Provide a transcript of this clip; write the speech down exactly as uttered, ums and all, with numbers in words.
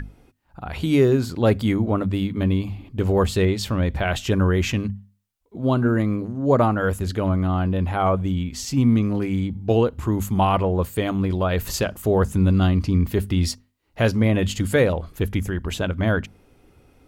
Uh, he is, like you, one of the many divorcees from a past generation, wondering what on earth is going on and how the seemingly bulletproof model of family life set forth in the nineteen fifties has managed to fail fifty-three percent of marriage.